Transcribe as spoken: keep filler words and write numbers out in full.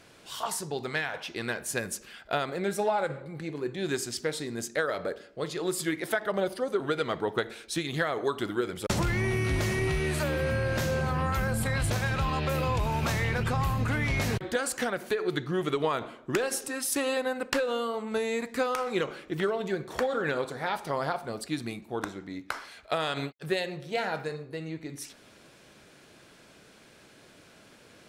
possible to match in that sense. Um, and there's a lot of people that do this, especially in this era, but why don't you listen to it? In fact, I'm gonna throw the rhythm up real quick so you can hear how it worked with the rhythm. So it does kind of fit with the groove of the one. Rest his head in the pillow made of concrete. You know, if you're only doing quarter notes or half tone, half notes, excuse me, quarters would be, um, then yeah, then, then you could